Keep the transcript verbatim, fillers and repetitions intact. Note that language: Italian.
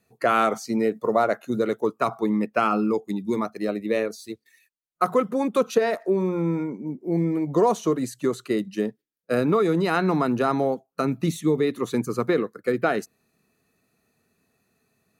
toccarsi, nel provare a chiuderle col tappo in metallo, quindi due materiali diversi. A quel punto c'è un, un grosso rischio schegge. Eh, noi ogni anno mangiamo tantissimo vetro senza saperlo, per carità è